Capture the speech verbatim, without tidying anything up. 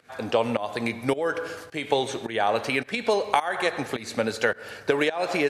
and done nothing, ignored people's reality. And people are getting fleeced, Minister. The reality is